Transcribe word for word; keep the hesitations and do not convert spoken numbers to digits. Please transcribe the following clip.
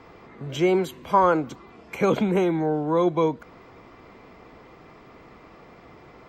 James Pond, codename Robo